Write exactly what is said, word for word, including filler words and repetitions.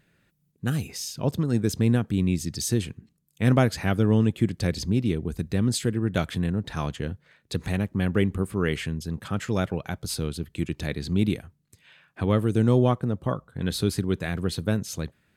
Nice. Ultimately, this may not be an easy decision. Antibiotics have their role in acute otitis media with a demonstrated reduction in otalgia, tympanic membrane perforations, and contralateral episodes of acute otitis media. However, they're no walk in the park and associated with adverse events like